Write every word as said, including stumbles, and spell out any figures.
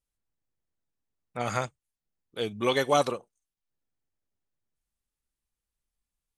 Ajá. El bloque cuatro.